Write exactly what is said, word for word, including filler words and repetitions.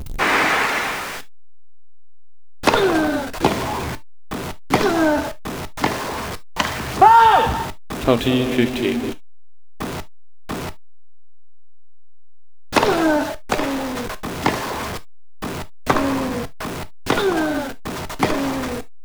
Twenty fifteen.